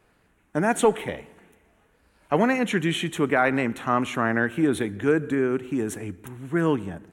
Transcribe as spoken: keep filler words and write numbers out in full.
And that's okay. I want to introduce you to a guy named Tom Schreiner. He is a good dude. He is a brilliant